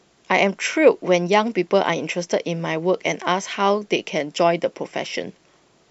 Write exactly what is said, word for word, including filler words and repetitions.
I am thrilled when young people are interested in my work and ask how they can join the profession